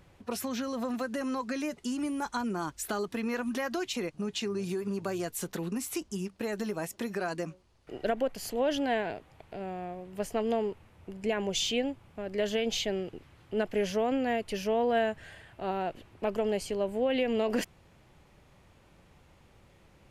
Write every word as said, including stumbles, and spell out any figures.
Прослужила в эм вэ дэ много лет, и именно она стала примером для дочери, научила ее не бояться трудностей и преодолевать преграды. Работа сложная, в основном для мужчин, для женщин напряженная, тяжелая, огромная сила воли, много